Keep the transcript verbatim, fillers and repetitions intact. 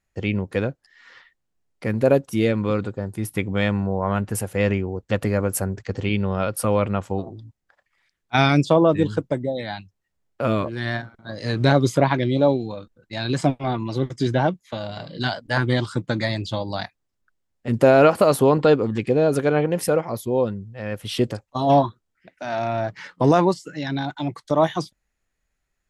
ترين وكده. كان تلات أيام برضه، كان في استجمام وعملت سفاري وطلعت جبل سانت كاترين واتصورنا فوق. آه ان شاء الله دي الخطه الجايه يعني. اه. ل- دهب الصراحه جميله، ويعني لسه ما ما زرتش دهب، فلا دهب هي الخطه الجايه ان شاء الله يعني. انت رحت أسوان طيب قبل كده؟ اذا كان انا نفسي اروح أسوان آه، في الشتاء. اه. آه، والله بص يعني انا كنت رايح